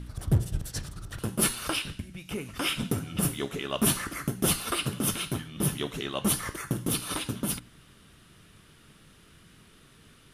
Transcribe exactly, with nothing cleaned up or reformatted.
B B K, Yo Caleb, Yo Caleb.